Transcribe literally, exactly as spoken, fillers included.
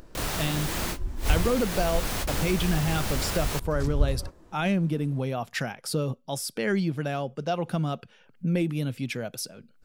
And I wrote about a page and a half of stuff before I realized I am getting way off track. So I'll spare you for now, but that'll come up maybe in a future episode.